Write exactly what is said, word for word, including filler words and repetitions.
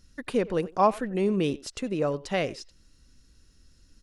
Kipling offered new meats to the old taste.